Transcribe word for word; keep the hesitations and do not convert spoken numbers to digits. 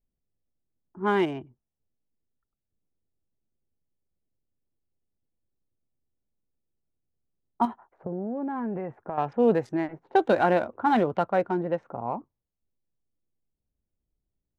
はい。あ、そうなんですか。そうですね。ちょっとあれ、かなりお高い感じですか？